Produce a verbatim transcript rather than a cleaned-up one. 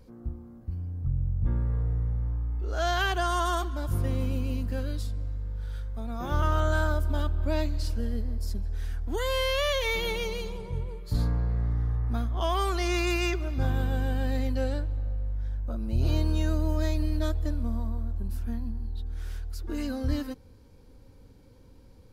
Blood on my fingers, on all of my bracelets and rings. My only reminder, but me and you ain't nothing more than friends, 'cause we all live in